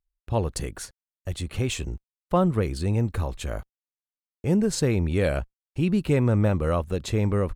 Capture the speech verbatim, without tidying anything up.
politics, education, fundraising, and culture. In the same year, he became a member of the Chamber of